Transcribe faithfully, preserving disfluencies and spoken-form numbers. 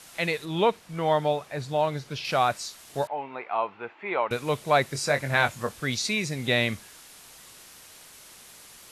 and it looked normal as long as the shots were only of the field. It looked like the second half of a preseason game.